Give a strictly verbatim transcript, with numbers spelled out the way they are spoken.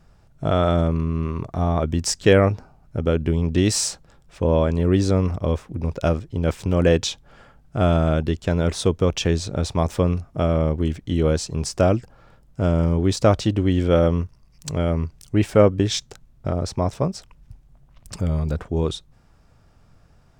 um, are a bit scared about doing this for any reason of who don't have enough knowledge. Uh, they can also purchase a smartphone uh, with E O S installed. Uh, we started with um, um, refurbished uh, smartphones. Uh, that was